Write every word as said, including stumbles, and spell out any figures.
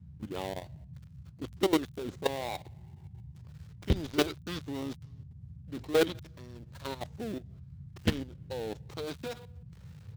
Yeah. The story so far, King Xerxes was the great and powerful king of Persia,